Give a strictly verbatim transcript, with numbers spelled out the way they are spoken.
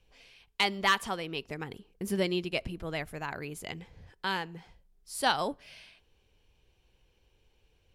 And that's how they make their money. And so they need to get people there for that reason. Um, so